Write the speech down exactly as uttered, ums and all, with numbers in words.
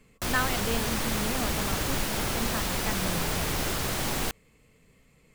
Now and then อี พี นี้เราจะมาพูดถึงเส้นทางการเงิน